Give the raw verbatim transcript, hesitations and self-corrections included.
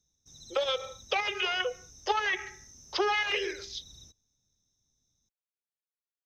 The Thunder Break Craze!